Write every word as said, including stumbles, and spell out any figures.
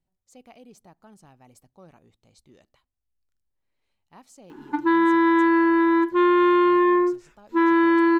sekä edistää kansainvälistä koirayhteistyötä. F C I on ensimmäisen kerran